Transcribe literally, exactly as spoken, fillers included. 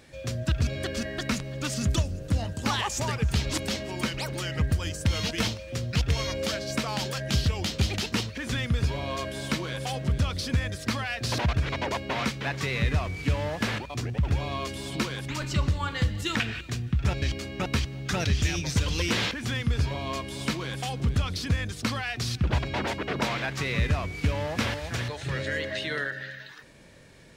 This is dope on plastic. In a place to be. You want a fresh style? Let me show you. His name is Rob Swift. All production and the scratch. That's it up, y'all. Rob Swift. What you wanna do? Cut it, cut it easily. His name is Rob Swift. All production and the scratch. That's it up, y'all. Trying to go for a very pure